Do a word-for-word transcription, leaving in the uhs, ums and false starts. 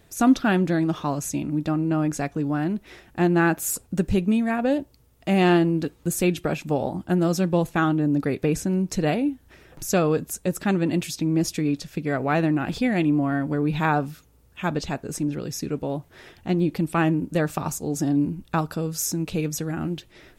sometime during the Holocene. We don't know exactly when. And that's the pygmy rabbit and the sagebrush vole. And those are both found in the Great Basin today. So it's it's kind of an interesting mystery to figure out why they're not here anymore, where we have habitat that seems really suitable. And you can find their fossils in alcoves and caves around